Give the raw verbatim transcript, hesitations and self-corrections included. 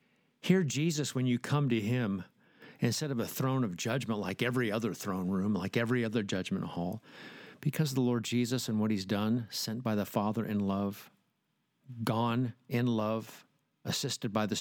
Here, Jesus, when you come to him, instead of a throne of judgment like every other throne room, like every other judgment hall, because of the Lord Jesus and what he's done, sent by the Father in love, gone in love, assisted by the